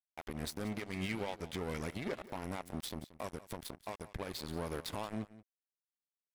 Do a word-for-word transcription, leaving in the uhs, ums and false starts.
happiness, them giving you all the joy. Like, you got to find that from some other from some other places, whether it's hunting,